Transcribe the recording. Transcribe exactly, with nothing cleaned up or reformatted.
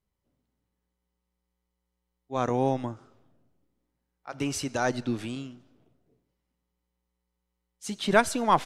o aroma, a densidade do vinho. Se tirassem uma